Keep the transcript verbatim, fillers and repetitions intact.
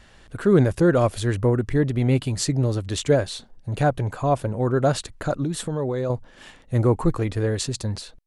The crew in the third officer's boat appeared to be making signals of distress, and Captain Coffin ordered us to cut loose from our whale and go quickly to their assistance.